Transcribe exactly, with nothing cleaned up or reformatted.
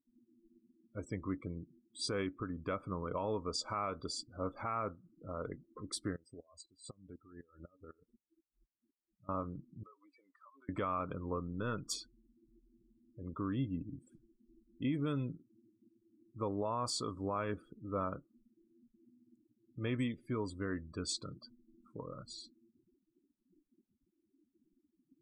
I think we can say pretty definitely all of us had to have had uh, experienced loss to some degree or another. Um, but we can come to God and lament and grieve, even the loss of life that maybe feels very distant for us.